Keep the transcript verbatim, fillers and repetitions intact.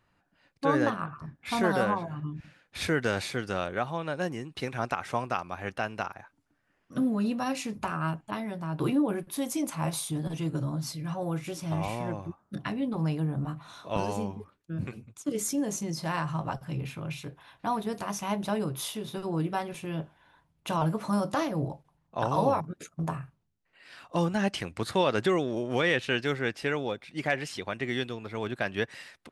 对的，双打，双打很是的，好玩吗？是的，是的。然后呢，那您平常打双打吗？还是单打呀？那我一般是打单人打多，因为我是最近才学的这个东西。然后我之前是不哦，是很爱运动的一个人嘛，我最近哦，嗯最新的兴趣爱好吧，可以说是。然后我觉得打起来还比较有趣，所以我一般就是找了一个朋友带我，然后偶尔哦，会双打。哦，那还挺不错的。就是我，我也是，就是其实我一开始喜欢这个运动的时候，我就感觉